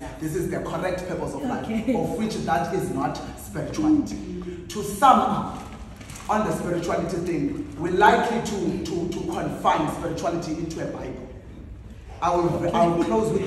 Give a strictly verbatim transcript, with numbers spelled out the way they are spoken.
This is the correct purpose of life, okay. Of which that is not spirituality. Mm-hmm. To sum up on the spirituality thing, we're likely to, to, to confine spirituality into a Bible. I will, okay. I will close with